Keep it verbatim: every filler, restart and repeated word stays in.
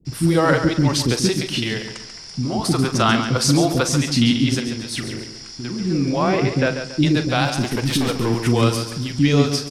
If we are a bit more specific here, most of the time a small facility is an industry. The reason why is that in the past the traditional approach was you build